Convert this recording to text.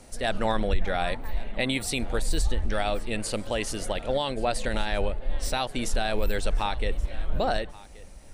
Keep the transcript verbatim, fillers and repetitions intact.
It's abnormally dry, and you've seen persistent drought in some places like along western Iowa, southeast Iowa. There's a pocket, but